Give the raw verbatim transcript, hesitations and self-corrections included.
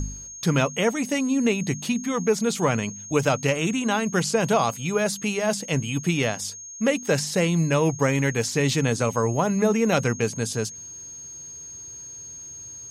To mail everything you need to keep your business running with up to eighty-nine percent off U S P S and U P S. Make the same no-brainer decision as over one million other businesses.